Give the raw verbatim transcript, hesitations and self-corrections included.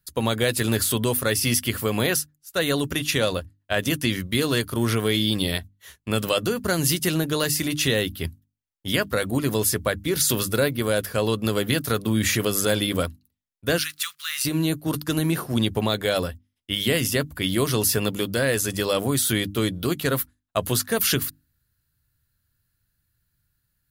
вспомогательных судов российских ВМС стоял у причала, одетый в белое кружево инея. Над водой пронзительно голосили чайки. Я прогуливался по пирсу, вздрагивая от холодного ветра, дующего с залива. Даже теплая зимняя куртка на меху не помогала, и я зябко ежился, наблюдая за деловой суетой докеров, опускавших в